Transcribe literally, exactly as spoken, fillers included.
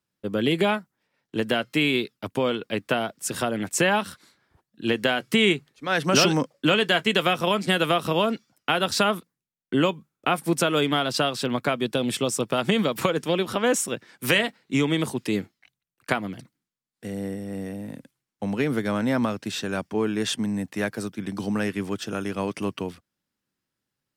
ובליגה, לדעתי הפועל הייתה צריכה לנצח, לדעתי, שמה, יש משהו... לא, לא לדעתי, דבר אחרון, שנייה דבר אחרון, עד עכשיו, לא, אף קבוצה לא אימה על השער של מכבי יותר מ-שלוש עשרה פעמים, והפועל אתמול עם חמש עשרה, ואיומים איכותיים. כמה מהם? אומרים, וגם אני אמרתי שלהפועל יש מין נטייה כזאת לגרום ליריבות שלה להיראות לא טוב.